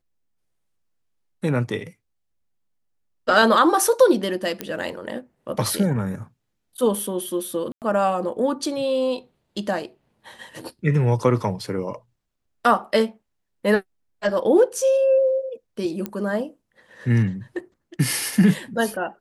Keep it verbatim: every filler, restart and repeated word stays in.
え、なんて？あの、あんま外に出るタイプじゃないのね、あ、そ私。うなんや。そうそうそうそう。だから、あの、お家にいたい。え、でもわかるかも、それは。あ、え、え、なんか、お家って良くない？うん。なんか、